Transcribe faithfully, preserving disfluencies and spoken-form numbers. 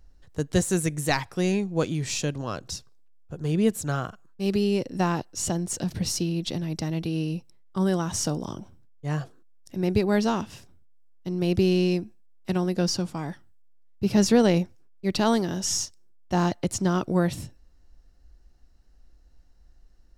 that this is exactly what you should want, but maybe it's not. Maybe that sense of prestige and identity only lasts so long. Yeah. And maybe it wears off, and maybe it only goes so far, because really you're telling us that it's not worth